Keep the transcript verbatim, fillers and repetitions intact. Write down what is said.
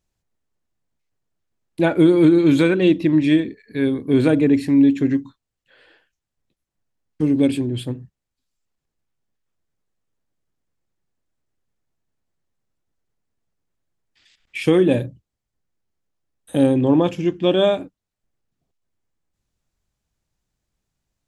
Ya ö- ö- özel eğitimci, e, özel gereksinimli çocuk çocuklar için diyorsan. Şöyle, e, normal çocuklara